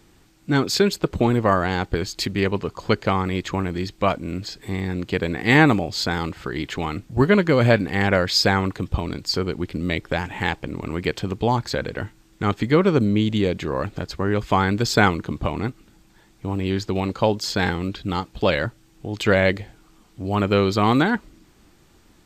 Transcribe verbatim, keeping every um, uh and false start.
Now, since the point of our app is to be able to click on each one of these buttons and get an animal sound for each one, we're going to go ahead and add our sound component so that we can make that happen when we get to the blocks editor. Now, if you go to the media drawer, that's where you'll find the sound component. You want to use the one called sound, not player. We'll drag one of those on there.